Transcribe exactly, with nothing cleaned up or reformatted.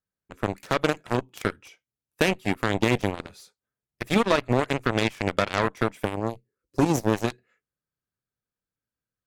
from Covenant Hope Church. Thank you for engaging with us. If you would like more information about our church family, please visit